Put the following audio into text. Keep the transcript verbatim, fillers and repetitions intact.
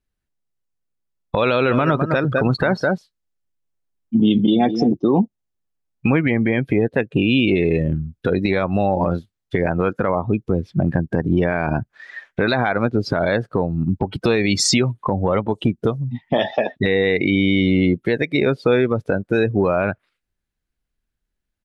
Hola, hola Hola hermano, ¿qué hermano, ¿qué tal? ¿Cómo tal? ¿Cómo estás? estás? Bien, bien, Axel, ¿y tú? Muy bien, bien, fíjate aquí, eh, estoy, digamos, llegando del trabajo y pues me encantaría relajarme, tú sabes, con un poquito de vicio, con jugar un poquito. Eh, y fíjate que yo soy bastante de jugar